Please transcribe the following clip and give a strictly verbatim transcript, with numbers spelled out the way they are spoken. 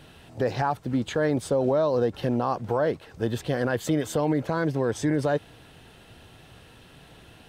They have to be trained so well they cannot break. They just can't. And I've seen it so many times where as soon as I